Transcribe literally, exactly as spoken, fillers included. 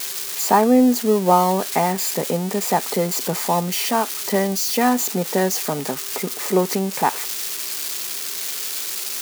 Sirens will wail as the interceptors perform sharp turns just meters from the floating platform.